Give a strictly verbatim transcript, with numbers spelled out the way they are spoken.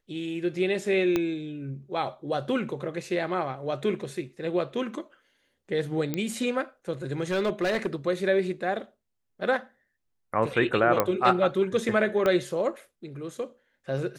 Y tú tienes el wow, Huatulco, creo que se llamaba. Huatulco, sí. Tienes Huatulco, que es buenísima. Entonces, te estoy mencionando playas que tú puedes ir a visitar, ¿verdad? Oh, Que sí, en, claro. Huatul- en Ah, Huatulco, si me recuerdo, hay surf, incluso. O sea, se,